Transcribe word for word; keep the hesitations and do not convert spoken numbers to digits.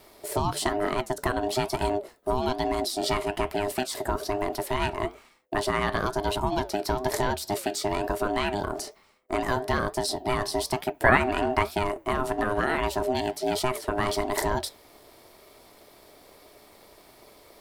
volgzaamheid, dat kan hem zetten in honderden mensen zeggen ik heb hier een fiets gekocht en ik ben tevreden. Maar zij hadden altijd als ondertitel de grootste fietsenwinkel van Nederland. En ook dat is, ja, het is een stukje priming dat je, of het nou waar is of niet, je zegt van wij zijn de grootste.